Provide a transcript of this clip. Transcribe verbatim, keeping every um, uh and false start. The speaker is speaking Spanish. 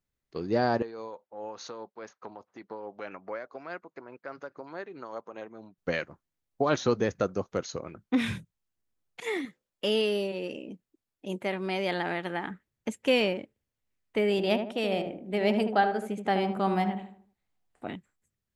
diario, oso, pues como tipo, bueno, voy a comer porque me encanta comer y no voy a ponerme un pero. ¿Cuál sos de estas dos personas? Eh, intermedia, la verdad. Es que te diría que de vez en cuando sí está bien comer. Pues.